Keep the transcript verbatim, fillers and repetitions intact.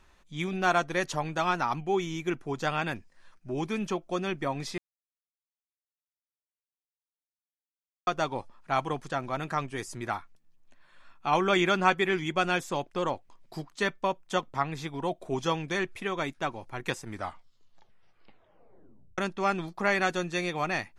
이웃나라들의 정당한 안보 이익을 보장하는 모든 조건을 명시하다고 라브로프 장관은 강조했습니다. 아울러 이런 합의를 위반할 수 없도록 국제법적 방식으로 고정될 필요가 있다고 밝혔습니다. 또한 우크라이나 전쟁에 관해